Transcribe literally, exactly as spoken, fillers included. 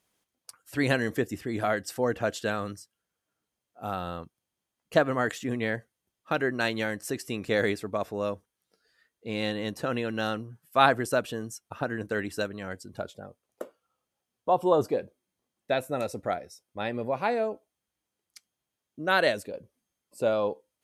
three hundred fifty-three yards, four touchdowns. Um, Kevin Marks Junior, one hundred nine yards, sixteen carries for Buffalo. And Antonio Nunn, five receptions, one hundred thirty-seven yards and touchdown. Buffalo's good. That's not a surprise. Miami of Ohio, not as good. So